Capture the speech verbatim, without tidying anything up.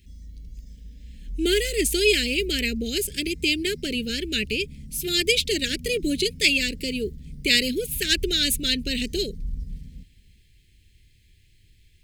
મારા રસોઈયાએ મારા બોસ અને તેમના પરિવાર માટે સ્વાદિષ્ટ રાત્રિ ભોજન તૈયાર કર્યું ત્યારે હું સાતમા આસમાન પર હતો.